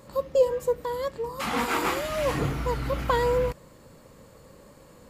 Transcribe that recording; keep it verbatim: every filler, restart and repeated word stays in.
เขาเตรียมสตาร์ทรถแล้วกดเข้าไป